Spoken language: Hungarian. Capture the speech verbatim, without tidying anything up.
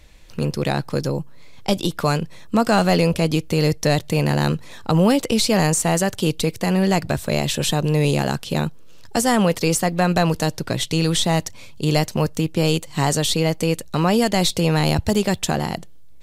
mint uralkodó. Egy ikon, maga a velünk együtt élő történelem, a múlt és jelen század kétségtelenül legbefolyásosabb női alakja. Az elmúlt részekben bemutattuk a stílusát, életmódtípjeit, házas életét, a mai adás témája pedig a család.